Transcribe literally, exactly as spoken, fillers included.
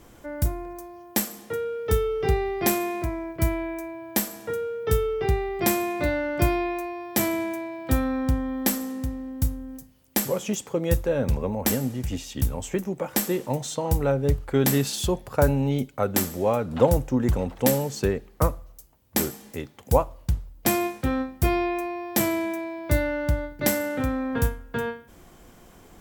Voici ce premier thème, vraiment rien de difficile. Ensuite, vous partez ensemble avec les soprani à deux voix dans tous les cantons. C'est un, deux et trois.